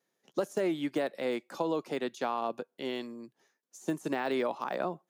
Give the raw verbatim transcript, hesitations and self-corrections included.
let's say you get a co-located job in Cincinnati, Ohio,